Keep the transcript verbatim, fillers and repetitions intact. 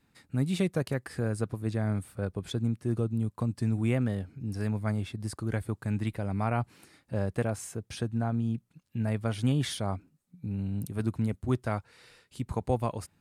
No i dzisiaj, tak jak zapowiedziałem w poprzednim tygodniu, kontynuujemy zajmowanie się dyskografią Kendricka Lamara. Teraz przed nami najważniejsza według mnie płyta hip-hopowa